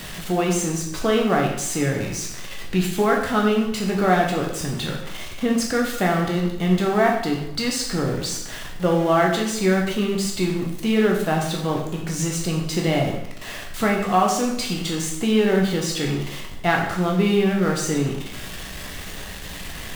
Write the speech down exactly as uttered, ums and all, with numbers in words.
Voices Playwright Series. Before coming to the Graduate Center, Hinsker founded and directed Diskurs, the largest European student theater festival existing today. Frank also teaches theater history at Columbia University